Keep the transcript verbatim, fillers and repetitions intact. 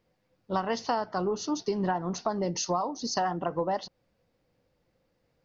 La resta de talussos tindran uns pendents suaus i seran recoberts amb